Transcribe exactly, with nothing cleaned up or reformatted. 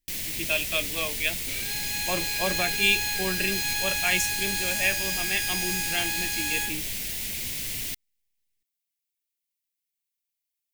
क्योंकि दाल का हलवा हो गया, और और बाकी कोल्ड ड्रिंक और आइसक्रीम जो है वो हमें अमूल ब्रांड में चाहिए थी।